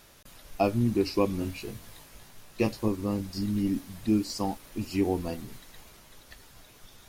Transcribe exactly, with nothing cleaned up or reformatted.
Avenue de Schwab Mansion, quatre-vingt-dix mille deux cents Giromagny